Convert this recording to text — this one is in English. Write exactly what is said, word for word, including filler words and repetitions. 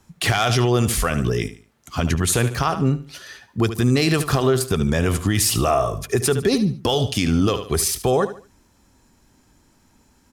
Casual and friendly, one hundred percent cotton, with the native colors the men of Greece love. It's a big, bulky look with sport